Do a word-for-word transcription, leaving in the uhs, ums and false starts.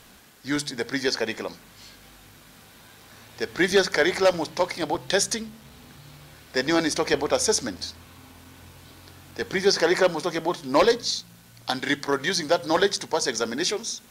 used in the previous curriculum. The previous curriculum was talking about testing. The new one is talking about assessment. The previous curriculum was talking about knowledge and reproducing that knowledge to pass examinations.